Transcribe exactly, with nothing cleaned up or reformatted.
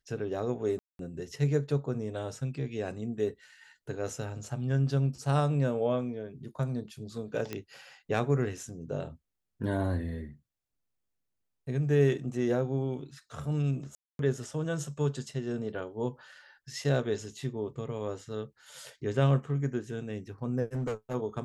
저를 야구부에 있는데 체격 조건이나 성격이 아닌데 들어가서 한 삼 년 정도 사 학년, 오 학년, 육 학년 중순까지 야구를 했습니다. 아, 예. 근데 이제 야구 큰 서울에서 소년 스포츠 체전이라고 시합에서 지고 돌아와서 여장을 풀기도 전에 이제 혼낸다고